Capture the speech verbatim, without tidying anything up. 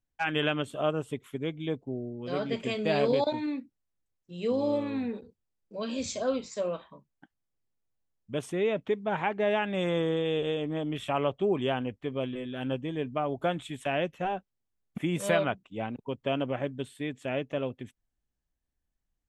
يعني لمس قرصك في رجلك اه ده ورجلك كان التهبت و... يوم و... يوم وحش قوي بصراحة. بس هي بتبقى حاجة يعني م- مش على طول، يعني بتبقى ال- الاناديل البحر، وكانش ساعتها في اه. سمك، يعني كنت انا بحب الصيد ساعتها لو